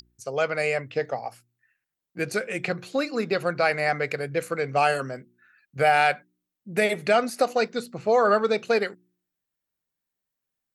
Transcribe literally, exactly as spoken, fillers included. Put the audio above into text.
It's eleven a.m. kickoff. It's a, a completely different dynamic and a different environment that they've done stuff like this before. Remember, they played it